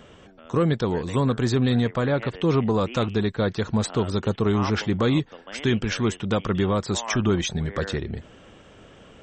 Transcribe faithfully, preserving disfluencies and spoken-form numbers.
Кроме того, зона приземления поляков тоже была так далека от тех мостов, за которые уже шли бои, что им пришлось туда пробиваться с чудовищными потерями.